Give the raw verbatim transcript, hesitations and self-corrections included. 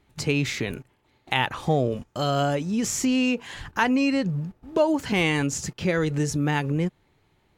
at home. Uh, you see, I needed both hands to carry this magnificent